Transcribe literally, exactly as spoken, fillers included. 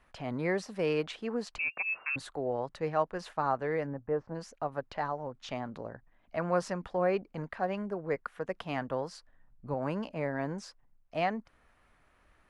Ten years of age, he was taken from school to help his father in the business of a tallow chandler and was employed in cutting the wick for the candles, going errands, and